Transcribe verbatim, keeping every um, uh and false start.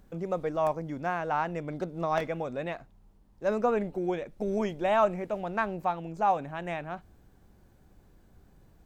คนที่มันไปรอกันอยู่หน้าร้านเนี่ยมันก็นอยกันหมดแล้วเนี่ยแล้วมันก็เป็นกูเนี่ยกูอีกแล้วเนี่ยที่ต้องมานั่งฟังมึงเศร้าเนี่ยฮะแนนฮะ